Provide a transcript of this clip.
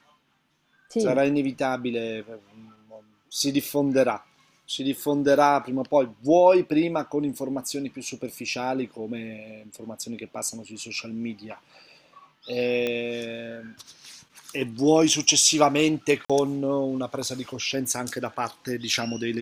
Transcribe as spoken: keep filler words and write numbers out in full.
Sì. Sarà inevitabile, si diffonderà, si diffonderà prima o poi, vuoi prima con informazioni più superficiali come informazioni che passano sui social media, e, e vuoi successivamente con una presa di coscienza anche da parte, diciamo, dei